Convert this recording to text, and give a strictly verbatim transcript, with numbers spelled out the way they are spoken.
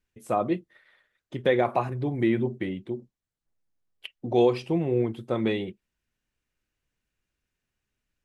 sabe? Que pega a parte do meio do peito. Gosto muito também.